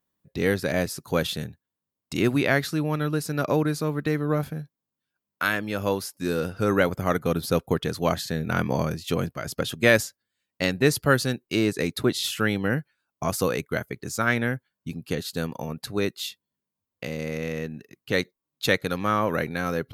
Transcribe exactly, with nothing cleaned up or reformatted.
dares to ask the question, did we actually want to listen to Otis over David Ruffin? I am your host, the hood rat with the heart of gold himself, Cortez Washington, and I'm always joined by a special guest. And this person is a Twitch streamer, also a graphic designer. You can catch them on Twitch and checking them out right now. They're